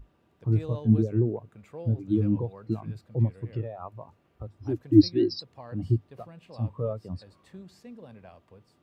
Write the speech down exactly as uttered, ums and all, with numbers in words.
Har vi fått en dialog med Region Gotland om att få gräva för att förhoppningsvis kunna hitta som Sjögrens